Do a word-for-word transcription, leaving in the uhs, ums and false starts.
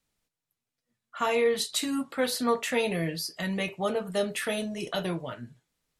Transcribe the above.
Hires two personal trainers and make one of them train the other one.